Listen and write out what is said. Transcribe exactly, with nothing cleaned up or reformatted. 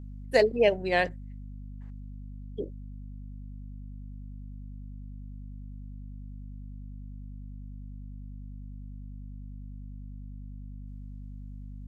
Sẽ liền miệng.